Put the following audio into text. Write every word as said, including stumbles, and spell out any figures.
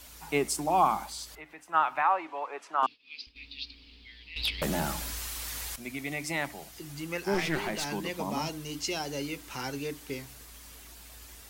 it's lost. If it's not valuable, it's not. Right now. Let me give you an example. Where's your high school diploma?